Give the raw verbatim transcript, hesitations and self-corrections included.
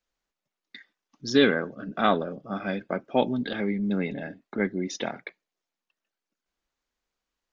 Zero and Arlo are hired by Portland area millionaire Gregory Stack.